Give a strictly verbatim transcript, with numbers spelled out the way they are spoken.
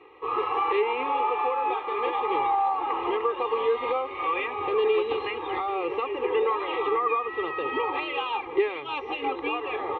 He was the quarterback at Michigan. Remember a couple years ago? Oh, yeah? And then he, he's uh, something to Denard, Denard Robertson, I think. Hey, uh, yeah. Last thing you'll be there.